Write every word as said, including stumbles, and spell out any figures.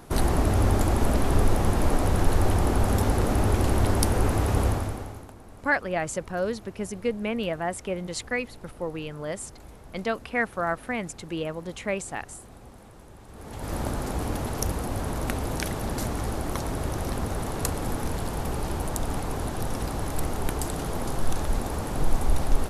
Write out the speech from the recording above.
Partly, I suppose, because a good many of us get into scrapes before we enlist, and don't care for our friends to be able to trace us.